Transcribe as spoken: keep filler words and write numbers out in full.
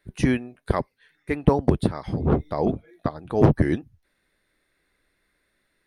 專及京都抹茶紅豆蛋糕卷